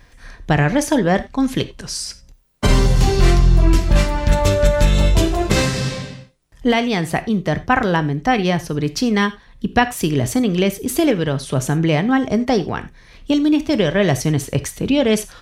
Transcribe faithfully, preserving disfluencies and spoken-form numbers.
para resolver conflictos. La Alianza Interparlamentaria sobre China, I P A C siglas en inglés, celebró su asamblea anual en Taiwán, y el Ministerio de Relaciones Exteriores